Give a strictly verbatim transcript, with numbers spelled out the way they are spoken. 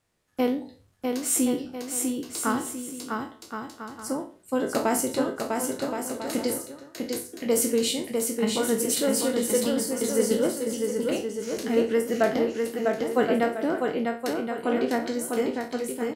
L L C C R R R R. So for capacitor, capacitor, capacitor, it is it is dissipation, dissipation. For resistor, resistor is visible, is visible. I will press the button, press the button. For inductor, for inductor, inductor. Quality factor is quality factor is there.